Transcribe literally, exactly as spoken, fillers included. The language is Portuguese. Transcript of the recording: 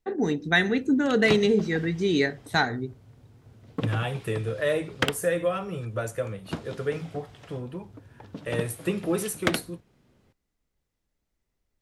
É muito, vai muito do- da energia do dia, sabe? Ah, entendo. É, você é igual a mim, basicamente. Eu também curto tudo. É, tem coisas que eu escuto